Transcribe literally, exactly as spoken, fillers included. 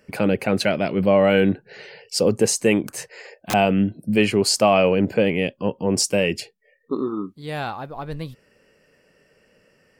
kind of counteract that with our own sort of distinct um, visual style in putting it on, on stage. Yeah, I've, I've been thinking